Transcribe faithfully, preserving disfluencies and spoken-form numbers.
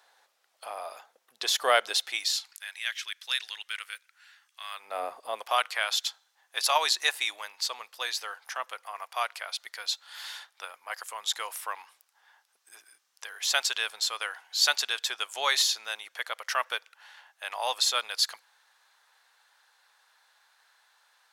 uh, describe this piece, and he actually played a little bit of it on uh, on the podcast. It's always iffy when someone plays their trumpet on a podcast because the microphones go from, they're sensitive, and so they're sensitive to the voice, and then you pick up a trumpet, and all of a sudden it's com-